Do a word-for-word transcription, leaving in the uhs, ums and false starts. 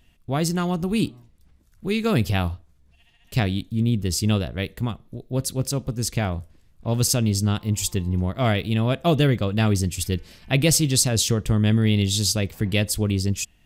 Why does it not want the wheat? Where are you going, cow? Cow, you, you need this. You know that, right? Come on. What's what's up with this cow? All of a sudden, he's not interested anymore. All right, you know what? Oh, there we go. Now he's interested. I guess he just has short-term memory and he just like forgets what he's interested in.